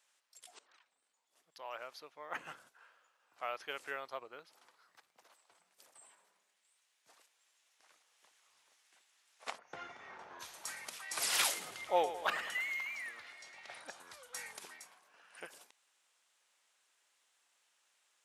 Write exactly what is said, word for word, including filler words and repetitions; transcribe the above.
That's all I have so far. Alright, let's get up here on top of this. Oh!